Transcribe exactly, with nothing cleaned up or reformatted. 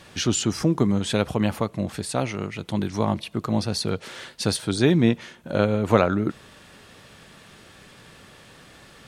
Les choses se font, comme c'est la première fois qu'on fait ça, je, j'attendais de voir un petit peu comment ça se, ça se faisait, mais euh, voilà, le...